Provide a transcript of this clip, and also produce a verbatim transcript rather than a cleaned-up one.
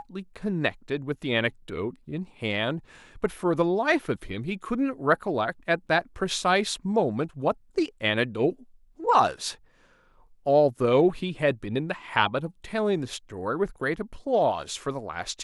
directly connected with the anecdote in hand, but for the life of him he couldn't recollect at that precise moment what the anecdote was, although he had been in the habit of telling the story with great applause for the last